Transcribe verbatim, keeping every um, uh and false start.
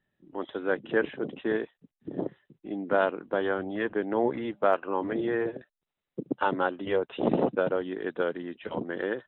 متذکر شد که این بر بیانیه به نوعی برنامه عملیاتی است برای اداره جامعه